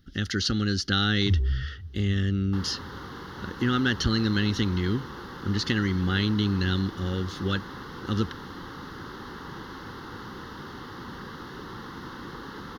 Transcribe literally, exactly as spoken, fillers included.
after someone has died, and uh, you know, I'm not telling them anything new. I'm just kind of reminding them of what of the